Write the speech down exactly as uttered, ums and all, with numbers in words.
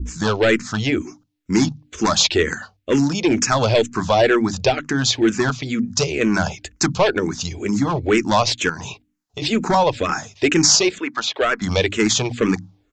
They're right for you. Meet PlushCare, a leading telehealth provider with doctors who are there for you day and night to partner with you in your weight loss journey. If you qualify, they can safely prescribe you medication from the